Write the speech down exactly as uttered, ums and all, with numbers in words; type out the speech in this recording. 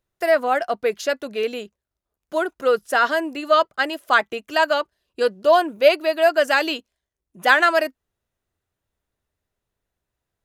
कितें रे व्हड अपेक्षा तुगेली, पूण प्रोत्साहन दिवप आनी फाटीक लागप ह्यो दोन वेगवेगळ्यो गजाली, जाणा मरे.